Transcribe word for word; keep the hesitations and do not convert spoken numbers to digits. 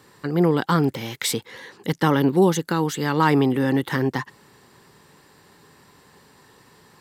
minulle anteeksi, että olen vuosikausia laiminlyönyt häntä